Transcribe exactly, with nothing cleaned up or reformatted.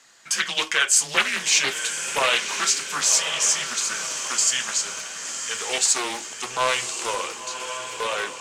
Take a look at Selenium Shift by Christopher C. Severson, Chris Severson, and also The Mind Bud by